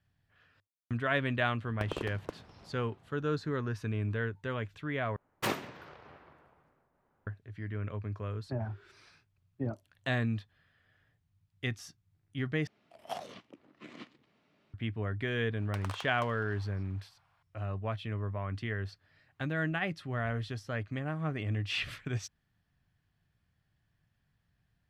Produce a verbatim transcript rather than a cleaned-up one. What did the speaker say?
I'm driving down for my shift. So for those who are listening, they're they're like three hours if you're doing open close. Yeah. Yeah. And it's you're basically people are good and running showers and uh, watching over volunteers. And there are nights where I was just like, man, I don't have the energy for this.